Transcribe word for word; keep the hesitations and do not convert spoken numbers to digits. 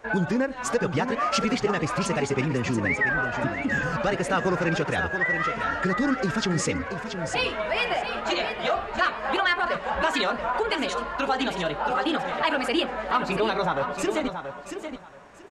Un tânăr stă pe o piatră și privește lumea pestriță care se perindă în jurul lui. Pare că stă acolo fără nicio treabă. Călătorul îi face un semn. Hei, băiete! Cine? Eu? Da, vino mai aproape. Da, signor. Cum te numești? Trufaldino, signore. Trufaldino? Ai vreo meserie? Am și încă una grozavă. Sunt servit.